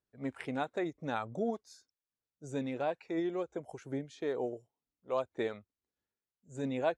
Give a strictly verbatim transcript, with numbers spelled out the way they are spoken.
מבחינת ההתנהגות, זה נראה כאילו אתם חושבים ש... או לא אתם. זה נראה